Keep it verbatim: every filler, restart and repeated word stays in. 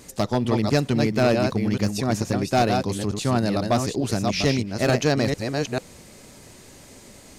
contro l'impianto militare di comunicazione satellitare in costruzione nella base U S A Nishemi era già emersa